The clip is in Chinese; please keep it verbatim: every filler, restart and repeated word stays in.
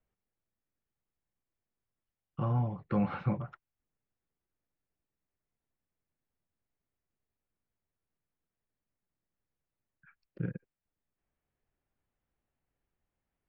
哦，懂了懂了。对，